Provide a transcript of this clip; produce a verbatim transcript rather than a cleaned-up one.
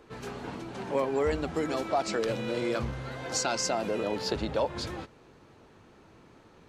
Well, we're in the Brunel Battery on the um, south side of the old city docks.